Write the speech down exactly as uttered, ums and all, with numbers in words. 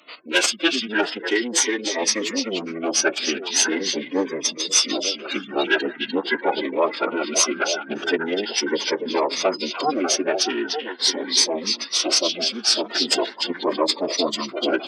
La cité sud-africaine scène sa saison en mille neuf cent soixante-seize et deux institutions, président de la République et Parlement à travers le Sénat. Une première se versera en face du temps de la sénateuse, sur les cent huit, cent soixante-dix-huit sont présents, cependant confondus pour la